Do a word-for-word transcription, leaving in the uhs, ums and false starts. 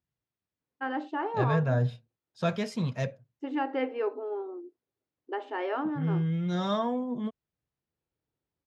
A da É Xiaomi. verdade. Só que assim, é Você já teve algum da Xiaomi ou não? não,